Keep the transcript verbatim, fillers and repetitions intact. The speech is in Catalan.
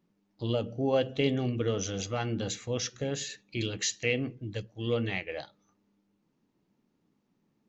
La cua té nombroses bandes fosques i l'extrem de color negre.